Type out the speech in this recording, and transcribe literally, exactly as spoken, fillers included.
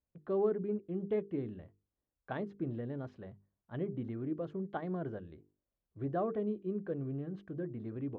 Cover बीन intact येयल्लें, कांयच पिनलेलें नासलें आनी डिलिव्हरी पासून टायमार जाल्ली, विदावट any inconvenience two the delivery boy.